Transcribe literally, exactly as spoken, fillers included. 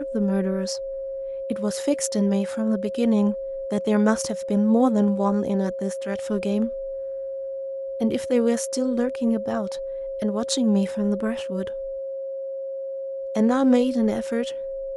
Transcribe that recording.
the murderers. It was fixed in me from the beginning that there must have been more than one in at this dreadful game. And if they were still lurking about and watching me from the brushwood. And I made an effort